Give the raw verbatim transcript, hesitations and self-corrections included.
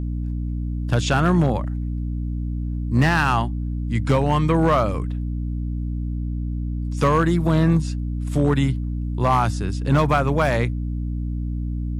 touchdown or more. Now you go on the road. thirty wins, forty losses. And oh, by the way,